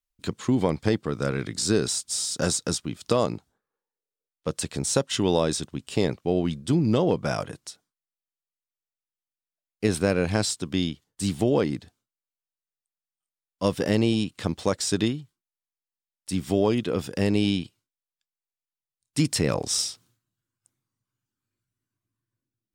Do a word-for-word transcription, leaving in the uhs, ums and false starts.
can prove on paper that it exists, as, as we've done. But to conceptualize it, we can't. What we do know about it is that it has to be devoid of any complexity, devoid of any details.